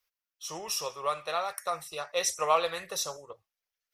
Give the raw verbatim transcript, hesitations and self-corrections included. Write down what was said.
Su uso durante la lactancia es probablemente seguro.